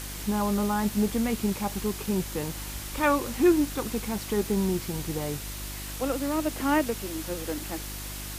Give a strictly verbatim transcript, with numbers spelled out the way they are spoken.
Now on the line from the Jamaican capital, Kingston. Carol, who has Doctor Castro been meeting today? Well, it was a rather tired-looking President Castro.